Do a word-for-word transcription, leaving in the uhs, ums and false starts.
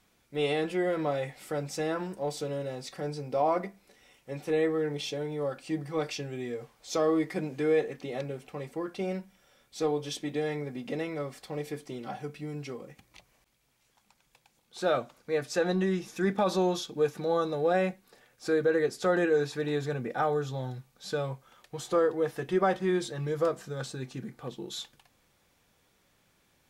Me, Andrew, and my friend Sam, also known as Crenson Dog, and today we're going to be showing you our cube collection video. Sorry we couldn't do it at the end of twenty fourteen, so we'll just be doing the beginning of twenty fifteen. I hope you enjoy. So, we have seventy-three puzzles with more on the way, so we better get started or this video is going to be hours long. So, we'll start with the two by twos and move up for the rest of the cubic puzzles.